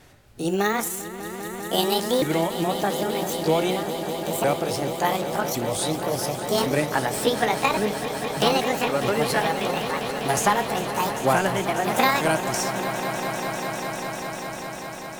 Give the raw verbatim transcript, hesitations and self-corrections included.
Y más en el libro Notas de una historia que se va a presentar el próximo cinco de septiembre a las cinco de la tarde en el Conservatorio Sala treinta y cuatro, la sala treinta y cuatro, entrada gratis.